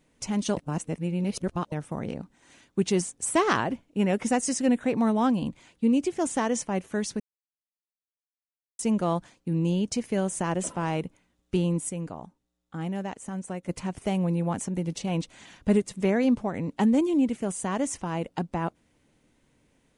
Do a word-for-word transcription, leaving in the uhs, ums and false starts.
potential thoughts that leading to out there for you, which is sad, you know, because that's just going to create more longing. You need to feel satisfied first with single. You need to feel satisfied being single. I know that sounds like a tough thing when you want something to change, but it's very important. And then you need to feel satisfied about